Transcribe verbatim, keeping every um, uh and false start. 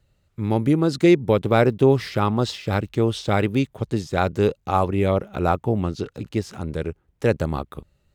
مٗمبیی منٛز گٔیہِ بۄدوارِ دۄہ شامس شہر کٮ۪و ساروٕے کھۄتہٕ زیادٕ آوٕرِیٚر علاقو منٛزٕ أکِس انٛدر ترٛےٚ دھماکہٕ۔